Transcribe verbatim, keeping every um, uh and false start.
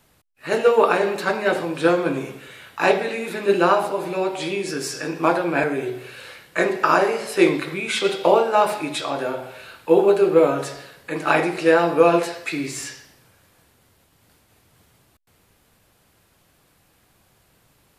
Hello, I am Tanya from Germany. I believe in the love of Lord Jesus and Mother Mary, and I think we should all love each other over the world, and I declare world peace.